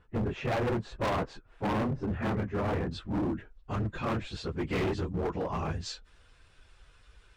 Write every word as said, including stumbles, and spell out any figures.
In the shadowed spots, fauns and hamadryads wooed, unconscious of the gaze of mortal eyes.